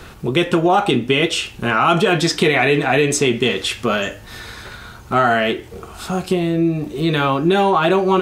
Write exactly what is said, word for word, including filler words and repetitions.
We'll get to walking, bitch. No, I'm, I'm just kidding. I didn't I didn't say bitch, but all right. Fucking, you know, no, I don't want